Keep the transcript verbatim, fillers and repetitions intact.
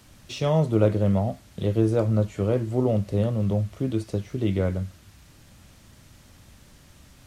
À l'échéance de l'agrément, les réserves naturelles volontaires n'ont donc plus de statut légal.